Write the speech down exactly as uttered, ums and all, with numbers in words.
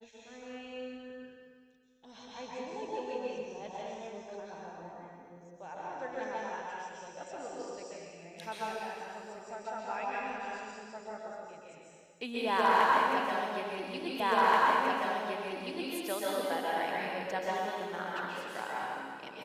Ugh, I do like the way these bed frames look kind of modern, but I don't know if they're gonna have mattresses. Like that's a little sticky. Having a mattress on TikTok shop, buying a mattress on TikTok shop is like insane. Yeah, I definitely get it. You could, yeah, I definitely get it. You could still do the bed frame, but definitely the mattress.